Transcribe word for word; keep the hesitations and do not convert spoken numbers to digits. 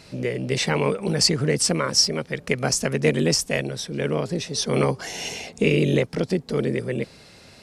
Diciamo una sicurezza massima, perché basta vedere l'esterno, sulle ruote ci sono i protettori di quelli.